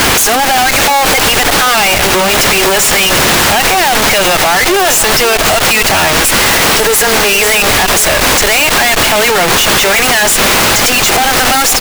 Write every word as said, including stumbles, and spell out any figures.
So what I know that even I am going to be listening again to it. I've already listened to it a few times. It is an amazing episode. Today I have Kelly Roach joining us to teach one of the most